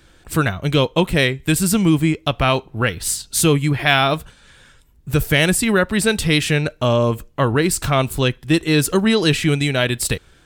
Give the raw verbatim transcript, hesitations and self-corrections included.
for now and go, okay, this is a movie about race. So you have the fantasy representation of a race conflict that is a real issue in the United States.